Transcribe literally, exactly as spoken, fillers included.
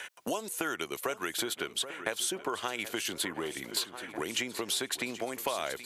One-third of the Frederick systems have super high efficiency ratings, ranging from sixteen point five